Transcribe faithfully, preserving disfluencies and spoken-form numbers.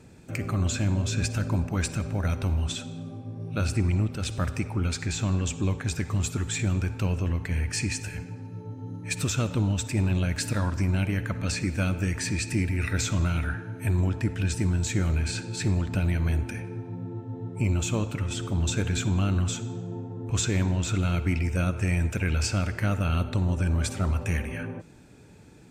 que conocemos está compuesta por átomos, las diminutas partículas que son los bloques de construcción de todo lo que existe. Estos átomos tienen la extraordinaria capacidad de existir y resonar en múltiples dimensiones simultáneamente. Y nosotros, como seres humanos, poseemos la habilidad de entrelazar cada átomo de nuestra materia.